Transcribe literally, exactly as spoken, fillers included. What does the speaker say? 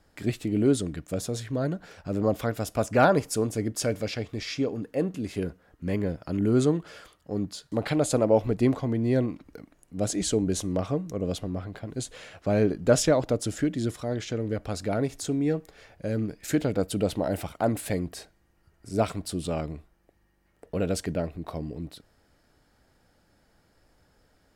richtige Lösung gibt. Weißt du, was ich meine? Aber wenn man fragt, was passt gar nicht zu uns, da gibt es halt wahrscheinlich eine schier unendliche Menge an Lösungen. Und man kann das dann aber auch mit dem kombinieren, was ich so ein bisschen mache oder was man machen kann, ist, weil das ja auch dazu führt, diese Fragestellung, wer passt gar nicht zu mir, ähm, führt halt dazu, dass man einfach anfängt, Sachen zu sagen oder dass Gedanken kommen. Und